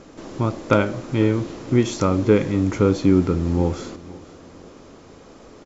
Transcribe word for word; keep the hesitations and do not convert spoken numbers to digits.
what type eh which subject interest you the most